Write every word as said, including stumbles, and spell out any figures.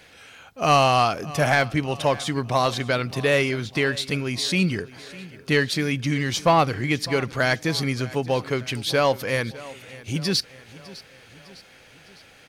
uh, to have people talk super positive about him today. It was Derek Stingley Senior, Derek Stingley Junior's father, who gets to go to practice, and he's a football coach himself, and he just